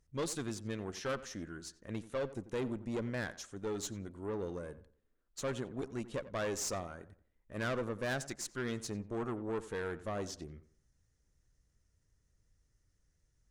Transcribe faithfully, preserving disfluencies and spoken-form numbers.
Most of his men were sharpshooters, and he felt that they would be a match for those whom the guerrilla led. Sergeant Whitley kept by his side, and out of a vast experience in border warfare advised him.